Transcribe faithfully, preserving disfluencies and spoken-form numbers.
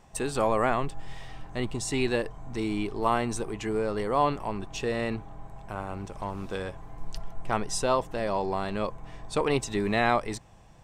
all around, and you can see that the lines that we drew earlier on on the chain and on the cam itself, they all line up. So what we need to do now is